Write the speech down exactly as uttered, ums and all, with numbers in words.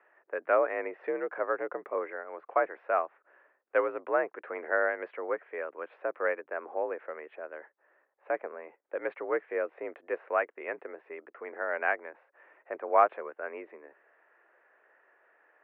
that though Annie soon recovered her composure and was quite herself, there was a blank between her and Mister Wickfield which separated them wholly from each other. Secondly, that Mister Wickfield seemed to dislike the intimacy between her and Agnes, and to watch it with uneasiness.